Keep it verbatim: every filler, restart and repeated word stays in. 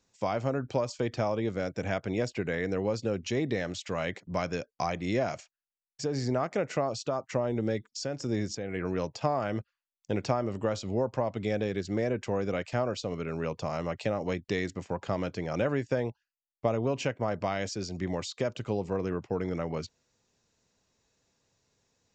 five hundred plus fatality event that happened yesterday, and there was no J DAM strike by the I D F. He says he's not going to try, stop trying to make sense of the insanity in real time. In a time of aggressive war propaganda, it is mandatory that I counter some of it in real time. I cannot wait days before commenting on everything, but I will check my biases and be more skeptical of early reporting than I was.